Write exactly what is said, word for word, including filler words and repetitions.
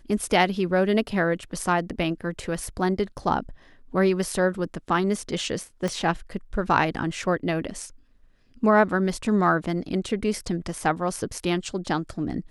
Instead, he rode in a carriage beside the banker to a splendid club, where he was served with the finest dishes the chef could provide on short notice. Moreover, Mister Marvin introduced him to several substantial gentlemen